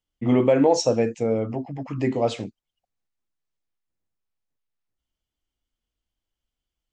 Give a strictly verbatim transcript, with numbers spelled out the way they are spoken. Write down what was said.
Globalement, ça va être euh, beaucoup, beaucoup de décoration.